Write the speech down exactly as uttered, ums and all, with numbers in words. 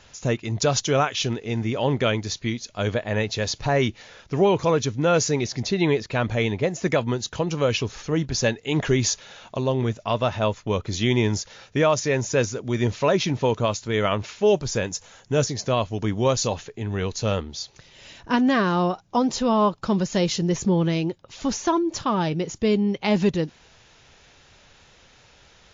to take industrial action in the ongoing dispute over N H S pay. The Royal College of Nursing is continuing its campaign against the government's controversial three percent increase, along with other health workers' unions. The R C N says that with inflation forecast to be around four percent, nursing staff will be worse off in real terms. And now, on to our conversation this morning. For some time, it's been evident